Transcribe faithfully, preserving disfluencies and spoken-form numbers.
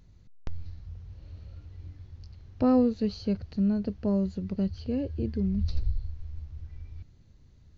пауза секта надо паузу брать я и думать